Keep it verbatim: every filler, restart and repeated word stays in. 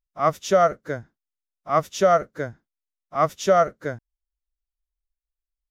овчарка, овчарка, овчарка.